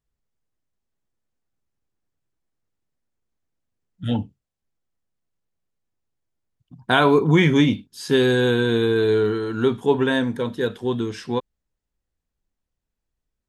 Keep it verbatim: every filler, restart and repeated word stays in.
Bon. Ah oui, oui, c'est euh, le problème quand il y a trop de choix.